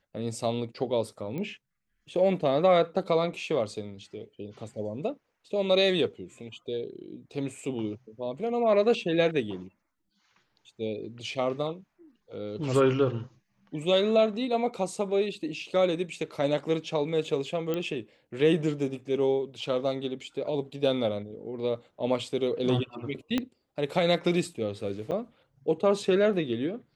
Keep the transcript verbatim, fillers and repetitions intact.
Hani insanlık çok az kalmış. İşte on tane de hayatta kalan kişi var senin işte şeyin, kasabanda. İşte onlara ev yapıyorsun. İşte e, temiz su buluyorsun falan filan ama arada şeyler de geliyor. İşte dışarıdan e, kasaba Uzaylılar mı? uzaylılar değil ama kasabayı işte işgal edip işte kaynakları çalmaya çalışan böyle şey. Raider dedikleri o dışarıdan gelip işte alıp gidenler hani orada amaçları ele Anladım. geçirmek değil. Hani kaynakları istiyor sadece falan. O tarz şeyler de geliyor.